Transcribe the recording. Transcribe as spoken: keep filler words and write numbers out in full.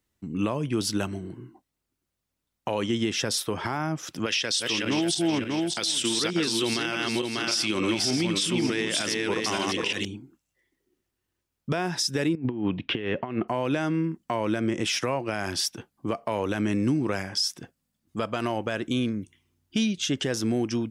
لا یظلمون. آیه شصت و هفت و شصت و نه از سوره زمر، سی و نهمین سوره از قرآن کریم. بحث در این بود که آن عالم عالم اشراق است و عالم نور است و بنابراین هیچ یک از موجود